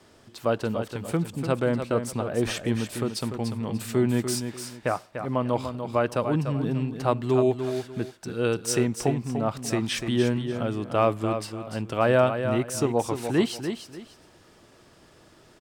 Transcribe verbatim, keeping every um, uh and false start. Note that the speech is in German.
weiterhin auf dem fünften Tabellenplatz nach elf Spielen mit vierzehn Punkten und Phoenix ja, immer noch weiter unten im Tableau mit äh, zehn Punkten nach zehn Spielen. Also da wird ein Dreier nächste Woche Pflicht.